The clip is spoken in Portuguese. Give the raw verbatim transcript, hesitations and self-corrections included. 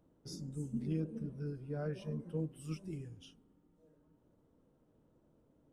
Do bilhete de viagem todos os dias